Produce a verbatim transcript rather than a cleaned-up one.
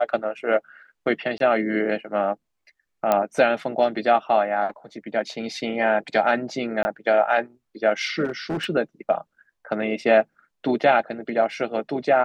它可能是会偏向于什么啊、呃，自然风光比较好呀，空气比较清新啊，比较安静啊，比较安比较适舒适的地方，可能一些度假可能比较适合度假